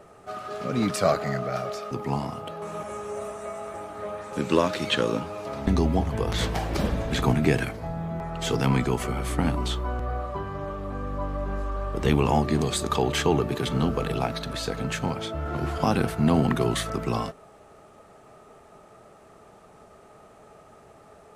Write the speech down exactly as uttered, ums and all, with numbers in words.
What are you talking about? The blonde. We block each other. Single one of us is going to get her. So then we go for her friends. But they will all give us the cold shoulder because nobody likes to be second choice. But what if no one goes for the blonde?